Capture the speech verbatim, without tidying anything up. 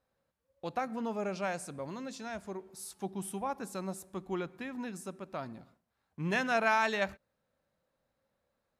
Отак воно виражає себе. Воно починає сфокусуватися на спекулятивних запитаннях. Не на реаліях